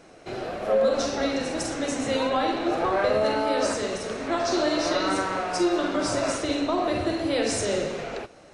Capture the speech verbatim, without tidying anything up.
From Wiltshire Breed is Mister and Missus A. White with Balbithan Hairstay. So congratulations to number sixteen, Balbithan Hairstay.